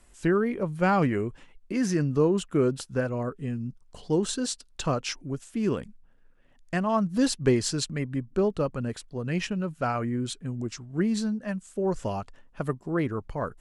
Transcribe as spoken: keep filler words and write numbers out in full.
Theory of value is in those goods that are in closest touch with feeling, and on this basis may be built up an explanation of values in which reason and forethought have a greater part.